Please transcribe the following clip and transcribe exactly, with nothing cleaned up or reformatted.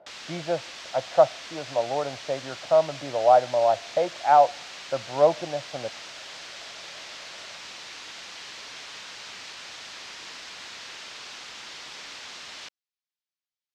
Jesus, I trust you as my Lord and Savior. Come and be the light of my life. Take out the brokenness and the